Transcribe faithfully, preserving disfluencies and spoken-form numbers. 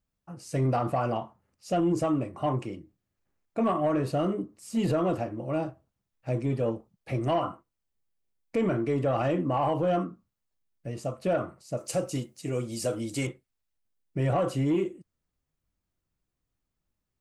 聖誕快樂，身心靈康健。今日我哋想思想嘅題目咧，係叫做平安。經文記載喺馬可福音第十章十七節至到二十二節。未開始